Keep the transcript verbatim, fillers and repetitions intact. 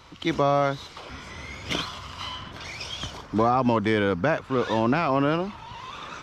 Thank you, boss. Boy, I almost did a backflip on that one, didn't I?